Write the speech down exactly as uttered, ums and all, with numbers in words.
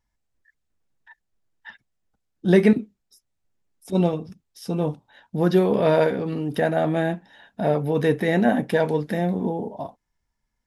लेकिन सुनो, सुनो, वो जो अ, अम, क्या नाम है, अ, वो देते हैं ना, क्या बोलते हैं वो,